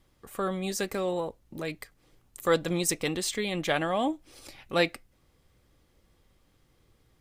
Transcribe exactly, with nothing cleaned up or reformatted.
for musical, like, for the music industry in general. Like,